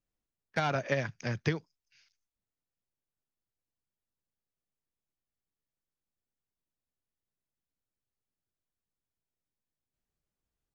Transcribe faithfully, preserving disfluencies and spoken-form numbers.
Cara, é, é, tem,